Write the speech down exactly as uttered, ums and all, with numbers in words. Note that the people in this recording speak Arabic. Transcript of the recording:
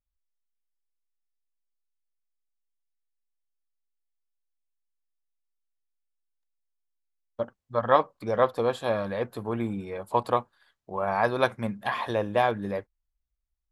جربت جربت يا باشا، لعبت فولي فترة، وعايز اقول لك من احلى اللعب اللي لعبتها.